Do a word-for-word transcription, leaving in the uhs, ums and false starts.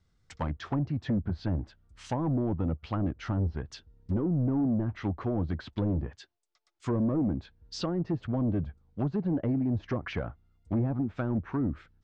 by twenty-two percent, far more than a planet transit. No known natural cause explained it. For a moment, scientists wondered, was it an alien structure? We haven't found proof,